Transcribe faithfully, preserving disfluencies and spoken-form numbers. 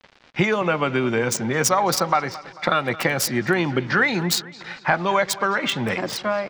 He'll never do this. And there's always somebody trying to cancel your dream. But dreams have no expiration date. That's right.